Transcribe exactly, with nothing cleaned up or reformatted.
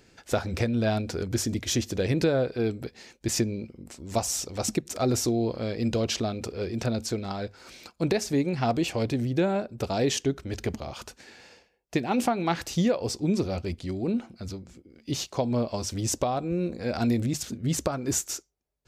Sachen kennenlernt, ein bisschen die Geschichte dahinter, ein bisschen was, was gibt's alles so in Deutschland, international. Und deswegen habe ich heute wieder drei Stück mitgebracht. Den Anfang macht hier aus unserer Region, also ich komme aus Wiesbaden, an den Wies- Wiesbaden ist